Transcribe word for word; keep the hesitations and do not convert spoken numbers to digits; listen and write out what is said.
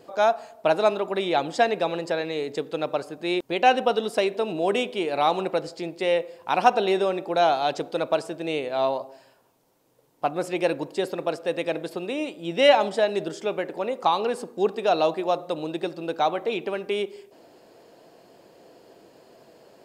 ప్రజలందరూ కూడా ఈ అంశాన్ని గమనించాలని చెప్తున్న పరిస్థితి. పీఠాధిపతులు సైతం మోడీకి రాముని ప్రతిష్ఠించే అర్హత లేదు అని కూడా చెప్తున్న పరిస్థితిని పద్మశ్రీ గారు గుర్తు చేస్తున్న పరిస్థితి అయితే కనిపిస్తుంది. ఇదే అంశాన్ని దృష్టిలో పెట్టుకొని కాంగ్రెస్ పూర్తిగా లౌకికవాదంతో ముందుకెళ్తుంది కాబట్టి ఇటువంటి